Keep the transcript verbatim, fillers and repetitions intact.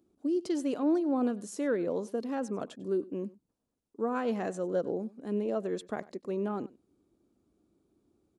Wheat is the only one of the cereals that has much gluten. Rye has a little, and the others practically none.